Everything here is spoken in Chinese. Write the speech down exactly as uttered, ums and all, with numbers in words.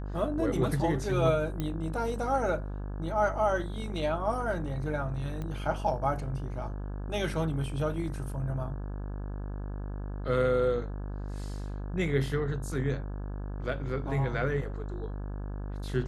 啊，那你们从这个你你大一大二，你二二一年、二二年这两年还好吧？整体上，那个时候你们学校就一直封着吗？呃，那个时候是自愿，来来那个来的人也不多，是